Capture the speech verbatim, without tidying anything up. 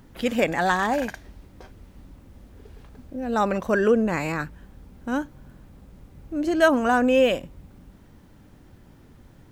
คิดเห็นอะไรเราเป็นคนรุ่นไหนอ่ะฮะไม่ใช่เรื่องของเรานี่